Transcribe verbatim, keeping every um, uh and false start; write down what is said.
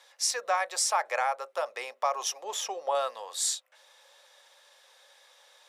cidade sagrada também para os muçulmanos.